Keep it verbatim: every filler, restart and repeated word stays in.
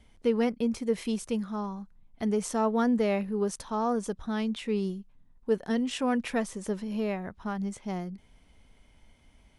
They went into the feasting hall, and they saw one there who was tall as a pine tree, with unshorn tresses of hair upon his head.